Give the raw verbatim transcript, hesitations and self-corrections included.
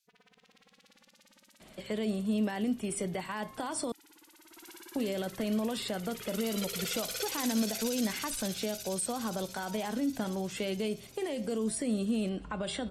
xiran yihiin maalintii saddexaad taasoo ku yeelatay nolosha dadka reer Muqdisho waxaana madaxweyne Xasan Sheekh oo soo hadal qaaday arrintan uu sheegay inay garowsan yihiin cabashada